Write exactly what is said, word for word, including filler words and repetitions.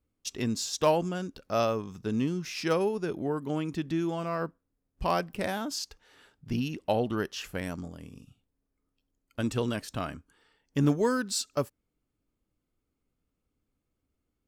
installment of the new show that we're going to do on our podcast, The Aldrich Family. Until next time, in the words of